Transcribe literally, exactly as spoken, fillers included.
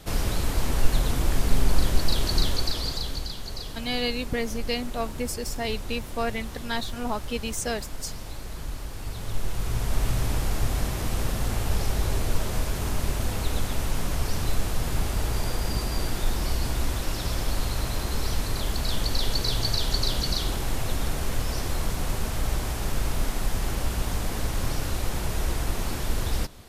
Honorary President of the Society for International Hockey Research.